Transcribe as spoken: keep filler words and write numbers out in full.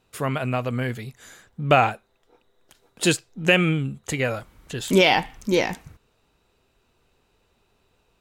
from another movie, but just them together. Just yeah, yeah.